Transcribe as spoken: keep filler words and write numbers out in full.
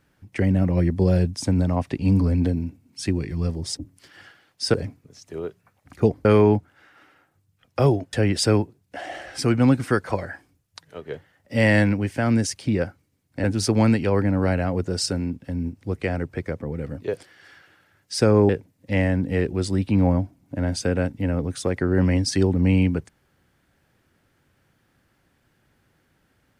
drain out all your blood, send that off to England, and see what your levels. So let's do it. Cool. So, oh, tell you. So, so we've been looking for a car. Okay. And we found this Kia, and it was the one that y'all were going to ride out with us and and look at or pick up or whatever. Yeah. So, and it was leaking oil, and I said, uh, you know, it looks like a rear main seal to me, but